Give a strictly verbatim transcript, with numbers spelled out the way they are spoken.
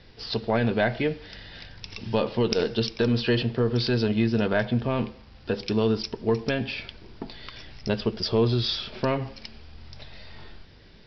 supplying the vacuum. But for the just demonstration purposes, I'm using a vacuum pump that's below this workbench. That's what this hose is from.